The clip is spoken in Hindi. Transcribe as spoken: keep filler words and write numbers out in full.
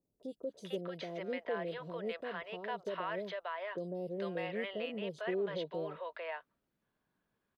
कि कुछ जिम्मेदारियों को निभाने का भार जब आया तो मैं ऋण लेने पर मजबूर हो गया।